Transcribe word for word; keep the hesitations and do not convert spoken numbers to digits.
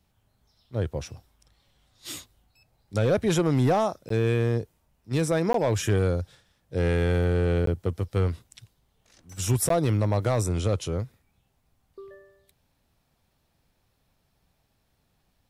No i poszło. Najlepiej, żebym ja y, nie zajmował się y, p, p, p, wrzucaniem na magazyn rzeczy.